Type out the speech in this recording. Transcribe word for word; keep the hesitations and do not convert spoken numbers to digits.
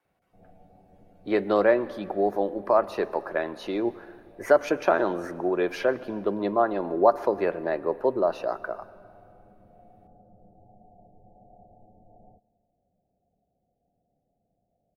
Jednoręki głową uparcie pokręcił, zaprzeczając z góry wszelkim domniemaniom łatwowiernego Podlasiaka.